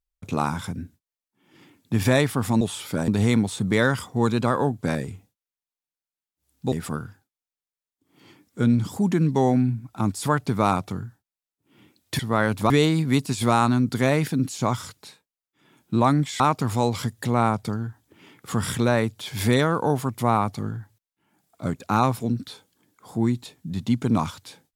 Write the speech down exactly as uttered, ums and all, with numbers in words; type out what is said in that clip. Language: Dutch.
lagen. De vijver van de hemelse berg hoorde daar ook bij. Vijver. Een goedenboom aan het zwarte water, waar het twee witte zwanen drijvend zacht, langs waterval geklater, verglijdt ver over het water. Uit avond groeit de diepe nacht.